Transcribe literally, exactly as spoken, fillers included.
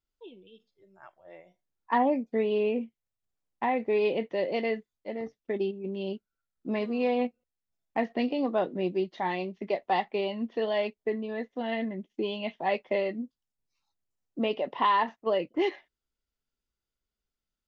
unique in that way. I agree. I agree. It it is it is pretty unique. Maybe Mm. I, I was thinking about maybe trying to get back into like the newest one and seeing if I could make it past like